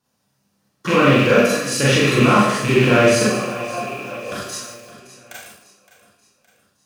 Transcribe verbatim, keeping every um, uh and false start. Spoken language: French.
Pour l'anecdote, sachez que Marx déclarait ce